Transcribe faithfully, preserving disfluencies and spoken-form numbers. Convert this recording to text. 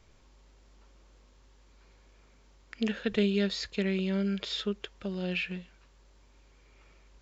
дахадаевский район суд положи